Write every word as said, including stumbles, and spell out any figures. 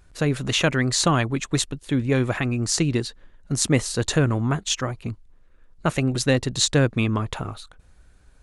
save for the shuddering sigh which whispered through the overhanging cedars and Smith's eternal match-striking. Nothing was there to disturb me in my task.